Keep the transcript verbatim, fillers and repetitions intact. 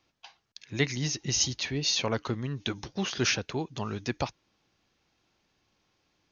L'église est située sur la commune de Brousse-le-Château, dans le département français de l'Aisne.